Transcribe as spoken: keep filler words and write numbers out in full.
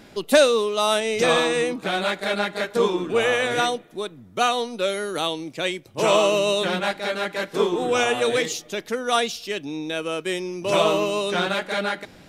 Till-I-am, we're outward bound around Cape Horn, where you wish to Christ you'd never been born.